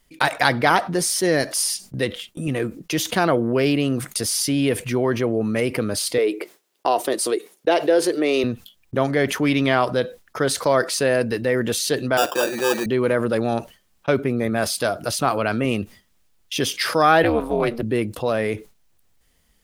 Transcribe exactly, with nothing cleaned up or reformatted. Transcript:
I, I got the sense that, you know, just kind of waiting to see if Georgia will make a mistake offensively. That doesn't mean don't go tweeting out that Chris Clark said that they were just sitting back letting Georgia do whatever they want, hoping they messed up. That's not what I mean. Just try to avoid the big play.